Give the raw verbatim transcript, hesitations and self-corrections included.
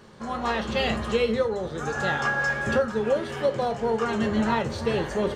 One last chance. Jay Hill rolls into town. Turns the worst football program in the United States. Most